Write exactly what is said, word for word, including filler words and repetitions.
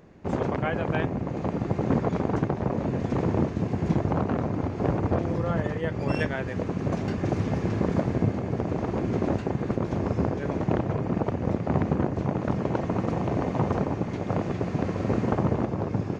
इसको पकाया जाता है। पूरा एरिया कोयले का है, देखो देखो